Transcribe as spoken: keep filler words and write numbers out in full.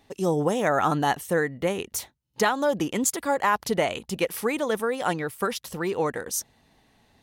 what you'll wear on that third date. Download the Instacart app today to get free delivery on your first three orders.